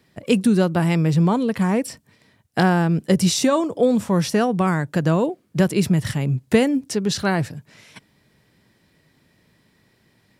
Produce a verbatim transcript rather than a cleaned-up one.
Ik doe dat bij hem met zijn mannelijkheid. Um, het is zo'n onvoorstelbaar cadeau. Dat is met geen pen te beschrijven.